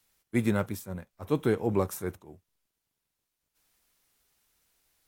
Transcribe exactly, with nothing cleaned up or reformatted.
vidí napísané. A toto je oblak svedkov.